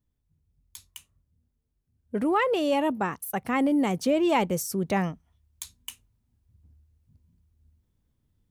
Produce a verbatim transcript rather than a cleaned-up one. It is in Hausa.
Ruwa ne ya raba tsakanin Najeriya da Sudan.